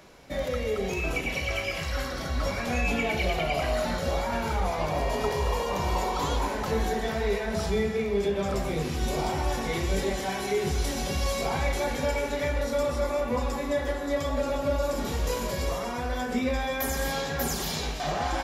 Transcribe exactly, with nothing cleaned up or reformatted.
Swimming with the dolphins. Wah, itu dia Kandis. Baiklah, kita nantikan bersama-sama. Berarti akan menyambung dalam-dalam. Mana dia?